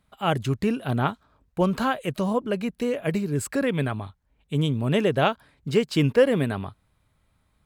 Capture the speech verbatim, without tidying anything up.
ᱟᱨ ᱡᱩᱴᱤᱞ ᱟᱱᱟᱜ ᱯᱚᱱᱛᱷᱟ ᱮᱛᱚᱦᱚᱵ ᱞᱟᱹᱜᱤᱫ ᱛᱮ ᱟᱹᱰᱤ ᱨᱟᱹᱥᱠᱟᱹ ᱨᱮ ᱢᱮᱱᱟᱢᱟ ᱾ ᱤᱧᱤᱧ ᱢᱚᱱᱮ ᱞᱮᱫᱟ ᱡᱮ ᱪᱤᱱᱛᱟᱹ ᱨᱮ ᱢᱮᱱᱟᱢᱟ ᱾